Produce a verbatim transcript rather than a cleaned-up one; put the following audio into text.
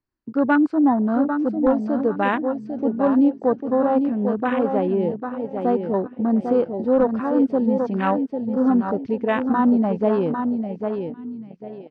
गोबां समावनो फुटबल सोदोबा फुटबलनि क'डखौ रायखांनो बाहायजायो, जायखौ मोनसे जर'खा ओनसोलनि सिङाव गोहोम खोख्लैग्रा मानिनाय जायो।